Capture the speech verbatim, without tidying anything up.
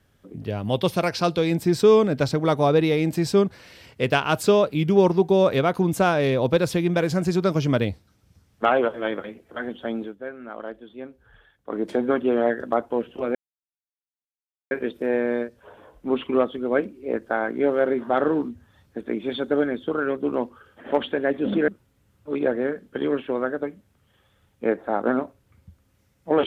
Ja, motozarrak salto egin zizun, eta segulako aberia egin zizun, eta atzo hiru orduko ebakuntza e, operazio egin behar izan zizuten, Josimari? Bai, bai, bai, bai. Ebakuntza egin zuten, horretu ziren, porque txendo bat postua beste muskulu batzuk bai, eta gero berriz barrun, ez da izesate ben ez zurren otuno posten gaitu ziren, oiak, eh, peligroso dakatoi, eta, bueno,